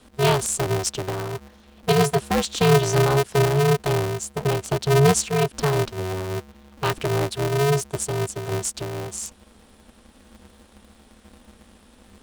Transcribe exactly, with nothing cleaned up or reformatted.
Yes, said Mister Bell. It is the first changes among familiar things that make such a mystery of time to the young. Afterwards we lose the sense of the mysterious.